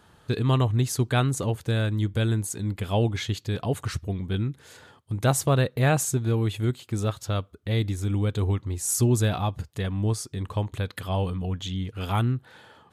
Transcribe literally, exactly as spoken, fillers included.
immer noch nicht so ganz auf der New Balance in Grau-Geschichte aufgesprungen bin. Und das war der erste, wo ich wirklich gesagt habe, ey, die Silhouette holt mich so sehr ab, der muss in komplett Grau im O G ran.